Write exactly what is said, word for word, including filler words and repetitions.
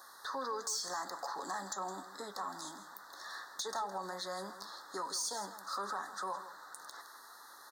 突如其来的苦难中遇到您，知道我们人有限和软弱，